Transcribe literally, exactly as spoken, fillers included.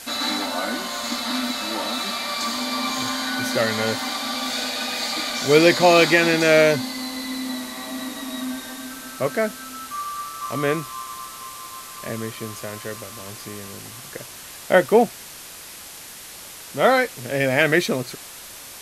One. One. He's starting to... What do they call it again in uh... Okay. I'm in. Animation soundtrack by Bonsi and then okay. Alright, cool. Alright. Hey, the animation looks